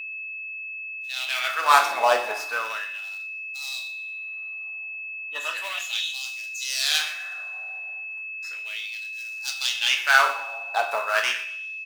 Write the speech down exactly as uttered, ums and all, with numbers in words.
No, no Everlasting Life is still in. Uh, oh. Yes, that's what I side pockets. Yeah. So what are you gonna do? Have my knife out at the ready.